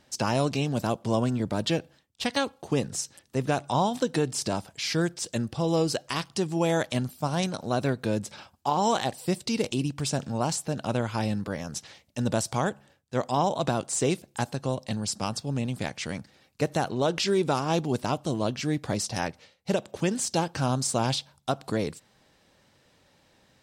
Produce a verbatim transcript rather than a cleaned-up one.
Style game without blowing your budget? Check out Quince. They've got all the good stuff, shirts and polos, activewear, and fine leather goods, all at fifty to eighty percent less than other high-end brands. And the best part? They're all about safe, ethical, and responsible manufacturing. Get that luxury vibe without the luxury price tag. Hit up quince.com slash upgrade.